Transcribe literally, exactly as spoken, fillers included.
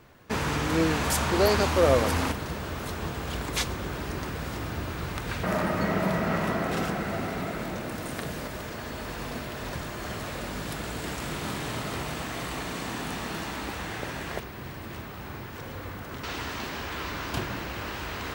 Куда их направо?